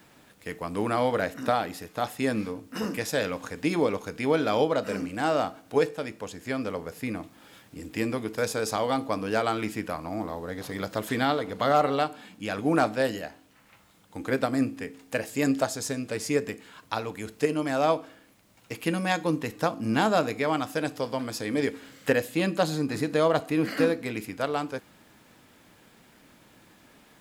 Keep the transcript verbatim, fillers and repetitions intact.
que cuando una obra está y se está haciendo, porque ese es el objetivo, el objetivo es la obra terminada, puesta a disposición de los vecinos. Y entiendo que ustedes se desahogan cuando ya la han licitado. No, la obra hay que seguirla hasta el final, hay que pagarla, y algunas de ellas, concretamente trescientas sesenta y siete, a lo que usted no me ha dado, es que no me ha contestado nada de qué van a hacer estos dos meses y medio. trescientas sesenta y siete obras tiene usted que licitarla antes.